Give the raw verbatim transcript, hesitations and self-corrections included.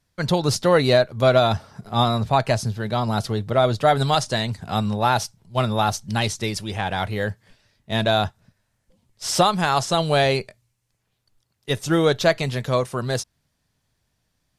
I haven't told the story yet, but uh, on the podcast since we were gone last week, but I was driving the Mustang on the last one of the last nice days we had out here, and uh, somehow, some way, it threw a check engine code for a miss.